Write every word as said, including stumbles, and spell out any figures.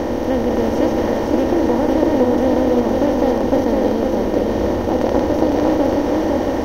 तरह की ड्रेसेस, लेकिन बहुत सारे लोग हैं जो यहाँ पर पसंद नहीं करते। अच्छा, अब पसंद नहीं करते